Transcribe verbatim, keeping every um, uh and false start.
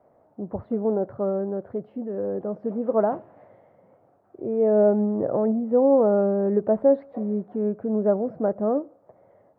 nous poursuivons notre, notre étude dans ce livre-là. Et euh, en lisant euh, le passage qui, que, que nous avons ce matin,